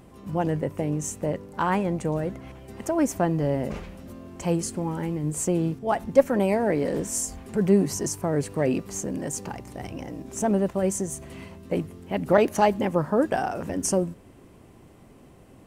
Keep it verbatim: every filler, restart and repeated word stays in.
One of the things that I enjoyed, it's always fun to taste wine and see what different areas produce as far as grapes and this type thing. And some of the places, they had grapes I'd never heard of, and so